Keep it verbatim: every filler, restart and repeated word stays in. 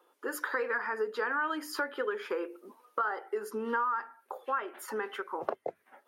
This crater has a generally circular shape, but is not quite symmetrical.